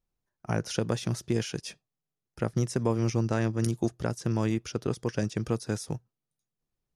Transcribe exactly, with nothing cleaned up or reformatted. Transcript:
Ale trzeba się spieszyć. Prawnicy bowiem żądają wyników pracy mojej przed rozpoczęciem procesu.